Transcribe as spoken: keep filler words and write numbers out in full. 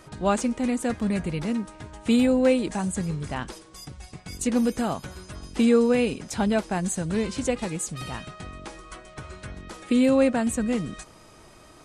워싱턴에서 보내드리는 브이오에이 방송입니다. 지금부터 브이오에이 저녁 방송을 시작하겠습니다. 브이오에이 방송은